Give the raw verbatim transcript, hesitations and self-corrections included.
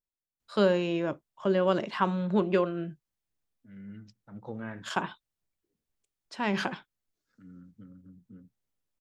เคยแบบเขาเรียกว่าอะไรทำหุ่นยนต์ อืมทำโครงงาน ค่ะ ใช่ค่ะ อืมอืมอืมอืม